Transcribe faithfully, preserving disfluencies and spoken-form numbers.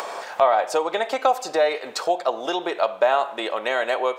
All right, so we're going to kick off today and talk a little bit about the Onera network.